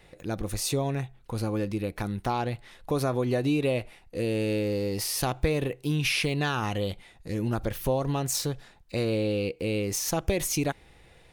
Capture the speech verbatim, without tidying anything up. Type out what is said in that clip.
la professione, cosa voglia dire cantare, cosa voglia dire eh, saper inscenare eh, una performance e, e sapersi ra-